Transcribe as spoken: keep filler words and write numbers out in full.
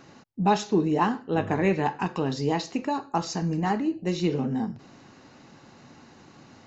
Va estudiar la carrera eclesiàstica al Seminari de Girona.